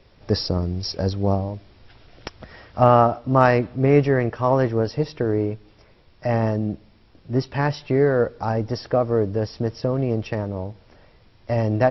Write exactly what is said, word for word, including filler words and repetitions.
the sons as well. Uh, my major in college was history, and this past year I discovered the Smithsonian Channel, and that